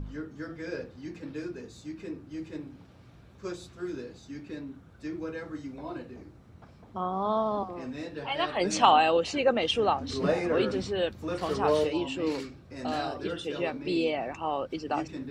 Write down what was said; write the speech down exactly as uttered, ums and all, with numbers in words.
you're, you're good. You can do this. You can, you can push through this. You can do whatever you want to do. 哦，哎，那很巧哎，我是一个美术老师，我一直是从小学艺术，呃，艺术学院毕业，然后一直到